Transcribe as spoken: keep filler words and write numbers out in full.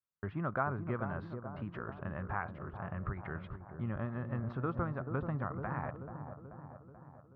You know, God has given us teachers and, and pastors and, and preachers. You know, and, and, and so those things those things aren't bad.